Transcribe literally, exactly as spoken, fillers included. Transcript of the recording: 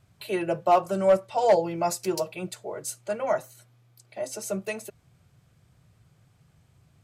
Located above the North Pole, we must be looking towards the north. Okay, so some things to